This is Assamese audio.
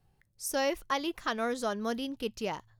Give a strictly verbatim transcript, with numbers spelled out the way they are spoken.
ছৈফ আলী খানৰ জন্মদিন কেতিয়া